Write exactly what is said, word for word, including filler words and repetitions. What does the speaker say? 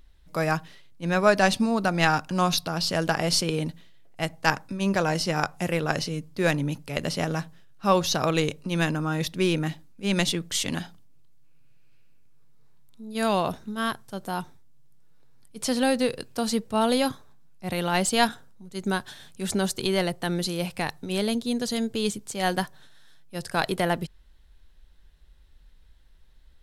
niin me voitaisiin muutamia nostaa sieltä esiin, että minkälaisia erilaisia työnimikkeitä siellä haussa oli nimenomaan just viime, viime syksynä. Joo, mä tota, itse asiassa löytyi tosi paljon erilaisia, mutta sitten mä just nostin itselle tämmöisiä ehkä mielenkiintoisempia sit sieltä, jotka itsellä